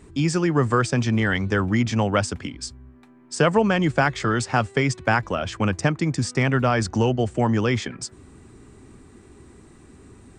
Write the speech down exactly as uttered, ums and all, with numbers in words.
easily reverse engineering their regional recipes. Several manufacturers have faced backlash when attempting to standardize global formulations,